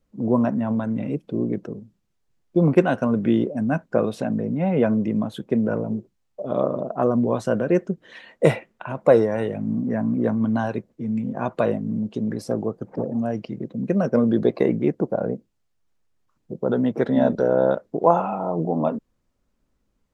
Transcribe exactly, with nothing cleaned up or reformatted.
gue nggak nyamannya itu gitu. Itu mungkin akan lebih enak kalau seandainya yang dimasukin dalam uh, alam bawah sadar itu, eh apa ya yang yang yang menarik ini, apa yang mungkin bisa gue ketuain lagi gitu. Mungkin akan lebih baik kayak gitu kali. Daripada mikirnya ada, wah gue nggak